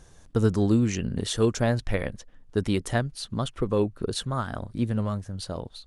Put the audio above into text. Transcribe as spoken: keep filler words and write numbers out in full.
But the delusion is so transparent that the attempts must provoke a smile even among themselves.